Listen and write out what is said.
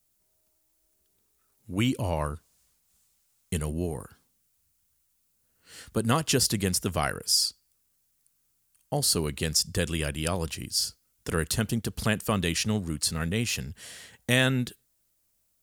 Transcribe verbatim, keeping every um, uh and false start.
We are in a war. But not just against the virus, also against deadly ideologies that are attempting to plant foundational roots in our nation, and